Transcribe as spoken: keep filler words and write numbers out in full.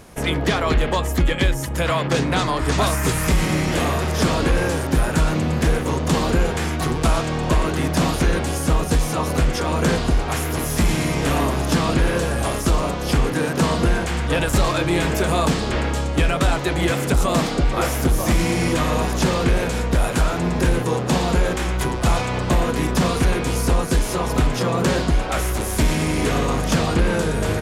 این گرای باست توی اضطراب نمای باست سیاه جاله درنده و پاره تو ابعادی تازه بیسازش ساختم چاره از تو سیاه جاله آزاد شده دامه یه نزاع بی انتها یه نبرد بی افتخار از تو سیاه جاله درنده و پاره تو ابعادی تازه بیسازش ساختم چاره از تو سیاه جاله